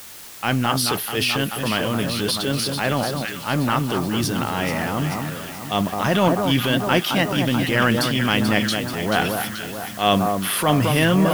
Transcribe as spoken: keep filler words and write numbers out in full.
I'm not sufficient for my own existence. I don't, I'm not the reason I am. Um, I don't even, I can't even guarantee my next breath. Um, from him,